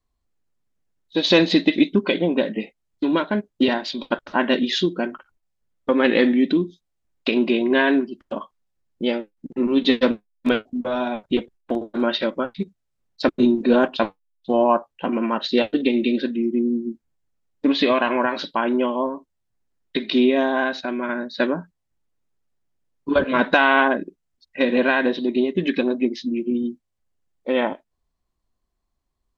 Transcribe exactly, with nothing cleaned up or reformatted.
Sesensitif itu kayaknya enggak deh. Cuma kan ya sempat ada isu kan pemain M U tuh geng-gengan gitu. Yang dulu zaman dia sama siapa sih? Sama Lingard, sama Ford, sama Martial tuh geng-geng sendiri. Terus si orang-orang Spanyol, De Gea sama siapa? Juan Mata, Herrera dan sebagainya itu juga ngegeng sendiri. Kayak